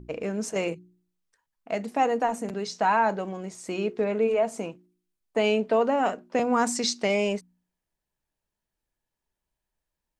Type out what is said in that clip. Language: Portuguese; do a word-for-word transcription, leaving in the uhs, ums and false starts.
Eu não sei. É diferente assim do estado, o município, ele assim tem toda tem uma assistência